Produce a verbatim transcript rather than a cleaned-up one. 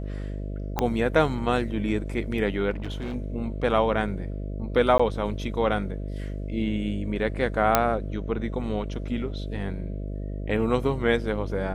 Comía tan mal, Juliet, que mira, yo, yo soy un, un pelado grande, un pelado, o sea, un chico grande. Y mira que acá yo perdí como ocho kilos en, en unos dos meses, o sea,